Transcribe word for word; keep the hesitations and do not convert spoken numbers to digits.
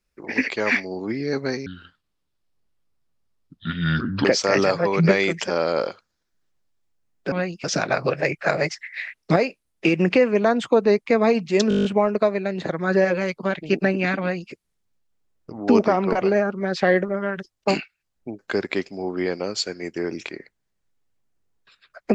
वो क्या मूवी है भाई। हम्म, गट्टा मसाला चावल होना ही था। तो भाई मसाला होना ही था भाई। भाई इनके विलन्स को देख के भाई जेम्स बॉन्ड का विलन शर्मा जाएगा एक बार कि नहीं यार भाई, वो तू काम देखो कर भाई, ले यार मैं साइड में बैठ सकता हूँ। करके एक मूवी है ना सनी देओल की।